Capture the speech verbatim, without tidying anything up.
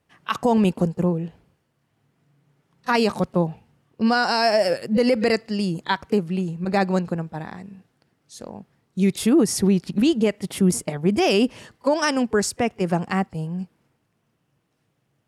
Ako ang may control. Kaya ko to. Uma, uh, deliberately, actively, magagawan ko ng paraan. So, you choose. We, we get to choose every day kung anong perspective ang ating